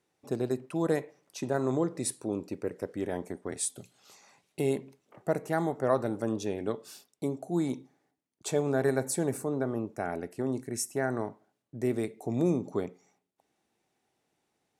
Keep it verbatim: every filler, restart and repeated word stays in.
Le letture ci danno molti spunti per capire anche questo. E partiamo però dal Vangelo, in cui c'è una relazione fondamentale che ogni cristiano deve comunque